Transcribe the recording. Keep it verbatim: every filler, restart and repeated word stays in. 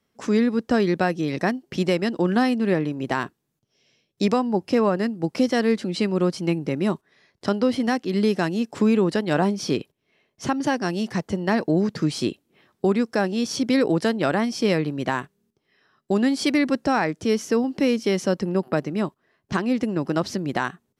구 일부터 일 박 이 일간 비대면 온라인으로 열립니다. 이번 목회원은 목회자를 중심으로 진행되며 전도신학 일, 이 강이 구 일 오전 열한 시, 삼, 사 강이 같은 날 오후 두 시, 오, 육 강이 십 일 오전 열한 시에 열립니다. 오는 십 일부터 알티에스 홈페이지에서 등록받으며 당일 등록은 없습니다.